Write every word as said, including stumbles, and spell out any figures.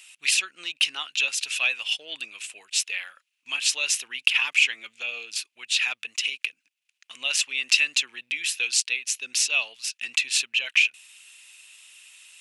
We certainly cannot justify the holding of forts there, much less the recapturing of those which have been taken, unless we intend to reduce those states themselves into subjection.